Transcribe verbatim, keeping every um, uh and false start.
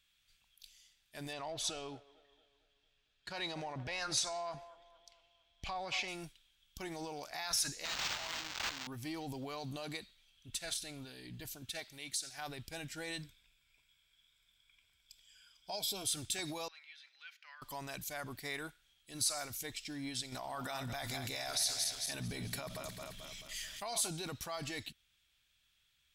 And then also cutting them on a bandsaw, polishing, putting a little acid etch on them to reveal the weld nugget, and testing the different techniques and how they penetrated. Also some TIG welding using lift arc on that fabricator inside a fixture using the argon backing gas and a big cup. I also did a project